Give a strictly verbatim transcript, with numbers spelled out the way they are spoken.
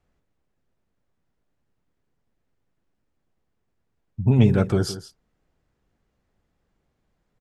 Mira tú eso.